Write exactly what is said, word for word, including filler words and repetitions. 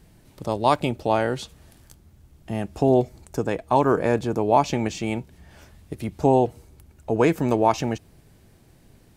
with the locking pliers and pull to the outer edge of the washing machine. If you pull away from the washing machine,